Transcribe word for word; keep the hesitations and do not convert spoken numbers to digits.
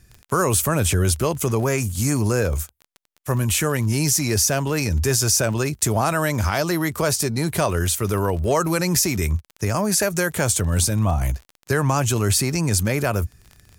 Burrow's furniture is built for the way you live. From ensuring easy assembly and disassembly to honoring highly requested new colors for their award-winning seating, they always have their customers in mind. Their modular seating is made out of